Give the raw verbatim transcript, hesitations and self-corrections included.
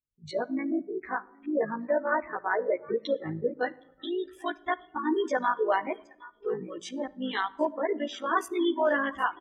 जब मैंने देखा कि अहमदाबाद हवाई अड्डे के रनवे पर एक फुट तक पानी जमा हुआ है तो मुझे अपनी आंखों पर विश्वास नहीं हो रहा था।